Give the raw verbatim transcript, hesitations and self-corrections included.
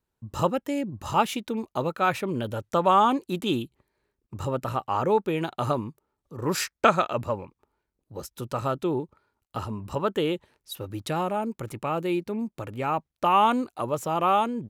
भवते भाषितुम् अवकाशं न दत्तवान् इति भवतः आरोपेण अहं रुष्टः अभवम्, वस्तुतः तु अहं भवते स्वविचारान् प्रतिपादयितुं पर्याप्तान् अवसरान्